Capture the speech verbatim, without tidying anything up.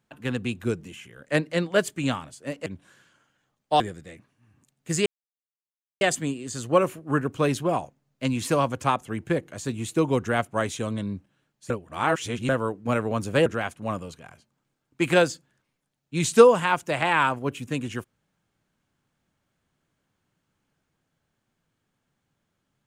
going to be good this year. And and let's be honest. And, and all the other day, because he asked me, he says, "What if Ritter plays well and you still have a top three pick?" I said, "You still go draft Bryce Young and so whatever whatever one's available, draft one of those guys, because you still have to have what you think is your."